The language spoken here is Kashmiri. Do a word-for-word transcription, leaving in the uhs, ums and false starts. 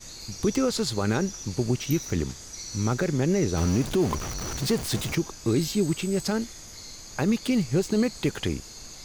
بہٕ تہ ٲسٕس ونان بہٕ وٕچھ یہ فلم مگر مےٚ نَے زاننُے توٚگ ز ژٕ تہ چھکھ أزۍ یہ وٕچھنۍ یژھان۔ امہ کنۍ ہیٔژ نہٕ مےٚ ٹکٹٕے۔